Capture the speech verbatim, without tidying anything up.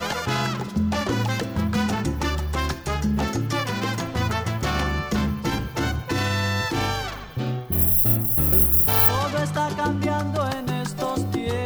Todo está cambiando en estos tiempos.